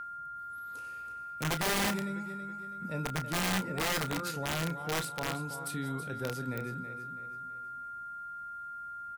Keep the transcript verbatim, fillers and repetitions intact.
In the beginning, in the beginning word of each line corresponds to a designated